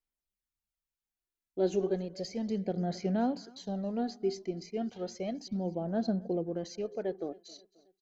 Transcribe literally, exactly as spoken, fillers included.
Les organitzacions internacionals són unes distincions recents molt bones en col·laboració per a tots.